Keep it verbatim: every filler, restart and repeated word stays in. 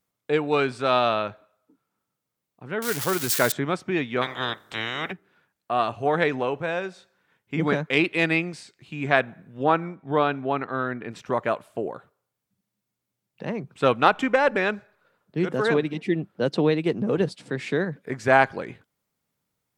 it was, uh, I've never even heard of this guy, so he must be a younger dude. Uh, Jorge Lopez. He okay. went eight innings. He had one run, one earned, and struck out four. Dang. So not too bad, man. Dude, Good that's a way to get your. That's a way to get noticed for sure. Exactly.